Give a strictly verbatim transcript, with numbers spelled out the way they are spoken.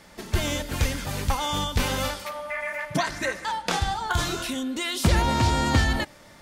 Watch this. Unconditional.